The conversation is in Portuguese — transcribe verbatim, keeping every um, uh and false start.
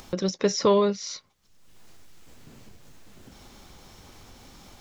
outras pessoas.